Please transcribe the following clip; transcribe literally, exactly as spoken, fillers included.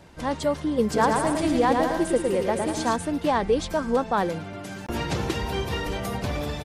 था चौकी इंचार्ज संजय यादव की सक्रियता से शासन के आदेश का हुआ पालन।